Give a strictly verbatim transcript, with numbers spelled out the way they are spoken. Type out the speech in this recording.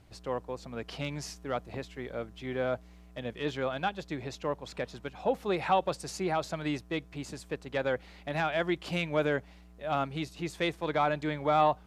historical, some of the kings throughout the history of Judah and of Israel, and not just do historical sketches, but hopefully help us to see how some of these big pieces fit together and how every king, whether um, he's, he's faithful to God and doing well,